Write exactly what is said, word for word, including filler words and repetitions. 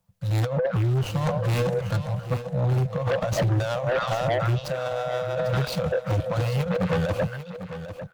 L'uso del transporte público asignado a dicha dirección. ¿Me puede ir?